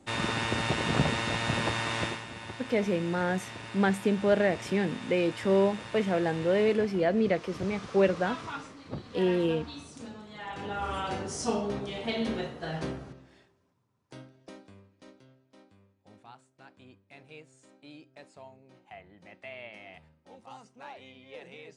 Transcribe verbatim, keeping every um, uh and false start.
Porque así hay más, más tiempo de reacción. De hecho, pues hablando de velocidad, mira que eso me acuerda. eh, Hon fastnade i en hiss i ett sånghelvete. Hon fastnade i en hiss